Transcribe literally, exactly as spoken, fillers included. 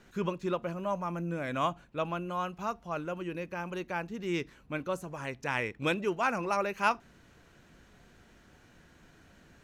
คือบางทีเราไปข้างนอกมามันเหนื่อยเนาะเรามานอนพักผ่อนเรามาอยู่ในการบริการที่ดีมันก็สบายใจเหมือนอยู่บ้านของเราเลยครับ